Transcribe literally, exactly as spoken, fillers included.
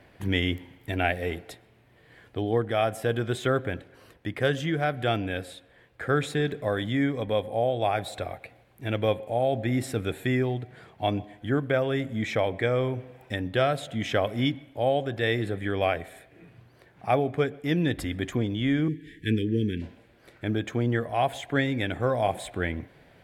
me, and I ate. The Lord God said to the serpent, because you have done this, cursed are you above all livestock, and above all beasts of the field. On your belly you shall go, and dust you shall eat all the days of your life. I will put enmity between you and the woman, and between your offspring and her offspring.